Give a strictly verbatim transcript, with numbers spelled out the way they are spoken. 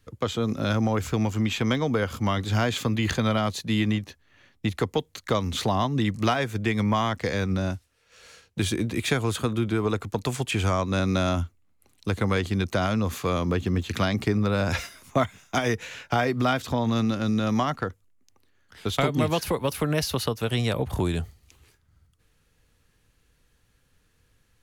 pas een uh, heel mooie film over Michel Mengelberg gemaakt. Dus hij is van die generatie die je niet, niet kapot kan slaan. Die blijven dingen maken. En, uh, dus ik zeg wel eens, doe er wel lekker pantoffeltjes aan. En uh, lekker een beetje in de tuin. Of uh, een beetje met je kleinkinderen. Maar hij, hij blijft gewoon een, een uh, maker. Maar, maar wat, voor, wat voor nest was dat waarin jij opgroeide?